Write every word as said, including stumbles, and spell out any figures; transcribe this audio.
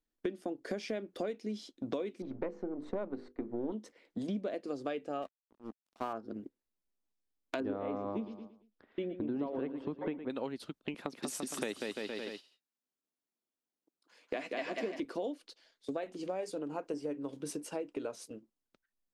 bin von Köschem deutlich, deutlich besseren Service gewohnt, lieber etwas weiter fahren. Also ja. Ey, richtig, wenn du nicht direkt zurückbringen, wenn du auch nicht zurückbringen kannst, bist du frech. frech, frech, frech. Ja, er hat die halt gekauft, soweit ich weiß, und dann hat er sich halt noch ein bisschen Zeit gelassen.